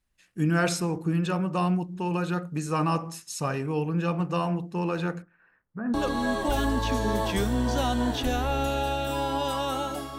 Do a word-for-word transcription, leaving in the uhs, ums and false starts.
Üniversite okuyunca mı daha mutlu olacak? Bir zanaat sahibi olunca mı daha mutlu olacak? Ben Lâm quan chủ trương gian trá